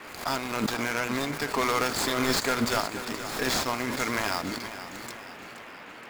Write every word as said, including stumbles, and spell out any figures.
Hanno generalmente colorazioni sgargianti e sono impermeabili.